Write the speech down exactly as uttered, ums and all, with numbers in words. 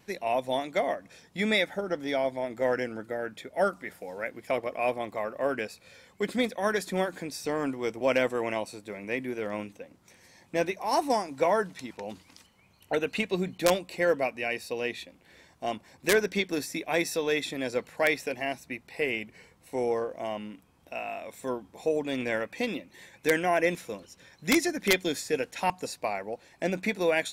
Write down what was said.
the avant-garde. You may have heard of the avant-garde in regard to art before, right? We talk about avant-garde artists, which means artists who aren't concerned with what everyone else is doing. They do their own thing. Now, the avant-garde people are the people who don't care about the isolation. Um, they're the people who see isolation as a price that has to be paid for um, uh, for holding their opinion. They're not influenced. These are the people who sit atop the spiral and the people who actually